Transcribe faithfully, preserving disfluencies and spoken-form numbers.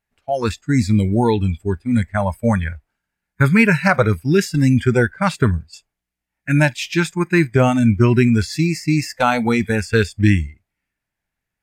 tallest trees in the world in Fortuna, California, have made a habit of listening to their customers. And that's just what they've done in building the C C Skywave S S B.